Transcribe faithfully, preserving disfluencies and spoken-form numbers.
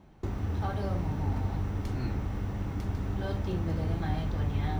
เท่าเดิมหรอเลิกกินไปเลยได้ไหมตัวเนี้ย